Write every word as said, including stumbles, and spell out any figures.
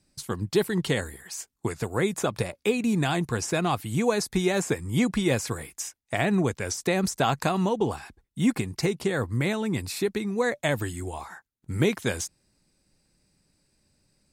from different carriers with rates up to eighty-nine percent off U S P S and U P S rates. And with the Stamps dot com mobile app, you can take care of mailing and shipping wherever you are. Make this